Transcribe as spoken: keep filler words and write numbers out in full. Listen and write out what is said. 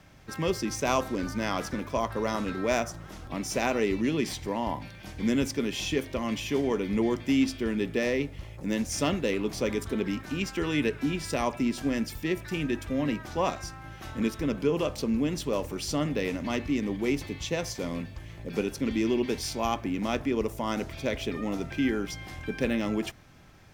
It's mostly south winds now. It's going to clock around in the west on Saturday really strong. And then it's going to shift onshore to northeast during the day. And then Sunday looks like it's going to be easterly to east-southeast winds fifteen to twenty plus. And it's going to build up some wind swell for Sunday, and it might be in the waist to chest zone, but it's going to be a little bit sloppy. You might be able to find a protection at one of the piers depending on which